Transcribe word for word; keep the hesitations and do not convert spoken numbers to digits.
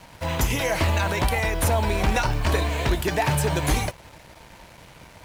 Here, now they can't tell me nothing. We give that to the people.